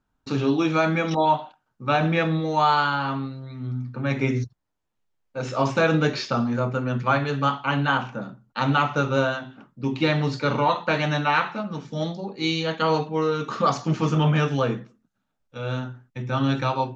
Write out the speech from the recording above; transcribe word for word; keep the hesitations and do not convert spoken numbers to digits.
Ou seja, a luz vai mesmo ao, vai mesmo à, hum, como é que é isso? Ao cerne da questão, exatamente. Vai mesmo à, à nata. À nata da, do que é música rock, pega na nata, no fundo, e acaba por quase como fazer uma meia de leite. Ah, então acaba